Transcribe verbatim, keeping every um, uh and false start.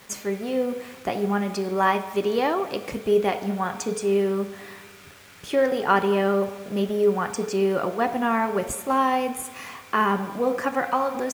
For you that you want to do live video. It could be that you want to do purely audio. Maybe you want to do a webinar with slides. Um, we'll cover all of those